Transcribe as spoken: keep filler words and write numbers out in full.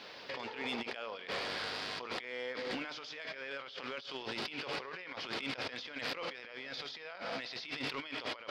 construir indicadores, porque una sociedad que debe resolver sus distintos problemas, sus distintas tensiones propias de la vida en sociedad, necesita instrumentos para